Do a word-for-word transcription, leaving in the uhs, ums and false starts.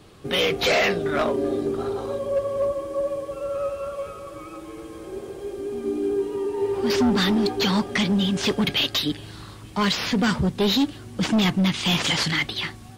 बेचैन रहूंगा। हुस्न बानो चौंक कर नींद से उठ बैठी और सुबह होते ही उसने अपना फैसला सुना दिया।